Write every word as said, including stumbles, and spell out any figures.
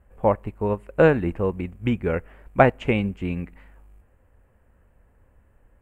particles a little bit bigger by changing